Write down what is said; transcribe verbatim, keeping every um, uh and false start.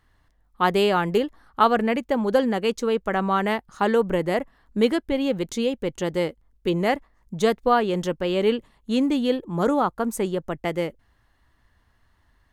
அதே ஆண்டில், அவர் நடித்த முதல் நகைச்சுவைப் படமான ஹலோ பிரதர் மிகப்பெரிய வெற்றியைப் பெற்றது, பின்னர் ஜத்வா என்ற பெயரில் இந்தியில் மறு ஆக்கம் செய்யப்பட்டது.